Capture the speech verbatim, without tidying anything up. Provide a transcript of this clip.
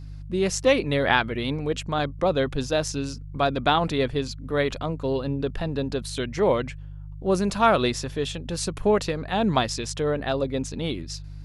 The estate near Aberdeen, which my brother possesses by the bounty of his great-uncle independent of Sir George, was entirely sufficient to support him and my sister in elegance and ease.